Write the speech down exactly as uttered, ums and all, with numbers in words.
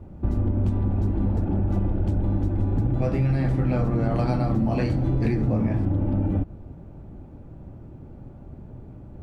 பார்த்தீங்கன்னா என் ஃப்ரெண்டில் ஒரு அழகான ஒரு மலை தெரியுது பாருங்கள்.